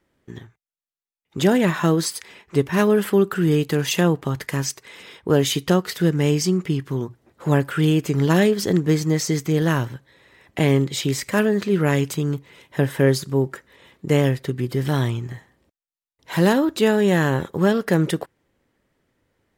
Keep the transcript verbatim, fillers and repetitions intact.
Joya hosts the Powerful Creator Show podcast, where she talks to amazing people who are creating lives and businesses they love, and she's currently writing her first book, Dare to be Divine. Hello, Joya. Welcome to...